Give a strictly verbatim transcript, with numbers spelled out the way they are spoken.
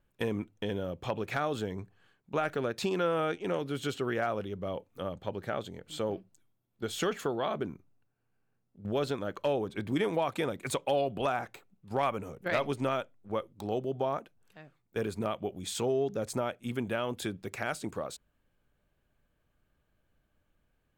in in uh, public housing, Black or Latina, you know, there's just a reality about uh, public housing here. So mm-hmm. the search for Robin wasn't like, oh, it's, it, we didn't walk in like it's an all-black Robin Hood. Right. That was not what Global bought. Okay. That is not what we sold. That's not even down to the casting process.